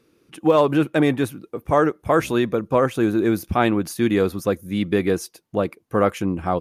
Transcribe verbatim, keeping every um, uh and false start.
Well, just I mean, just part partially, but partially it was, it was Pinewood Studios was like the biggest like production house